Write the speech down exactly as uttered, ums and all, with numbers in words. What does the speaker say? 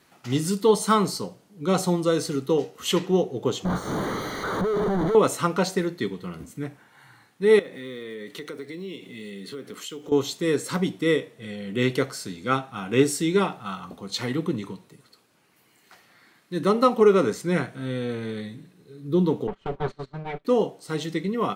水と酸素が存在すると腐食を起こします。要は酸化しているっていうことなんですね。で、えー、結果的に、えー、そうやって腐食をして錆びて、えー、冷却水が冷水があこう茶色く濁っていると。でだんだんこれがですね、えー、どんどんこう腐食が進んでいくと最終的には